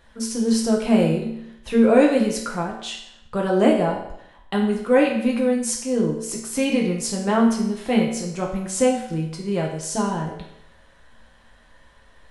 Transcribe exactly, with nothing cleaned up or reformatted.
to the stockade, threw over his crutch, got a leg up, and with great vigour and skill succeeded in surmounting the fence and dropping safely to the other side.